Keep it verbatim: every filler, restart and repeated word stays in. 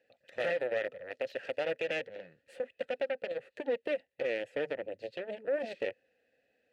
介護があるから私働けないとか、そういった方々も含めて、えー、それぞれの事情に応じて